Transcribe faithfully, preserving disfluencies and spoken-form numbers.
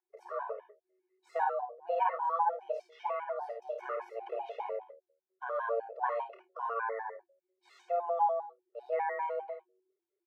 Um, so we have all these channels of detoxification, um, like our stool, urine,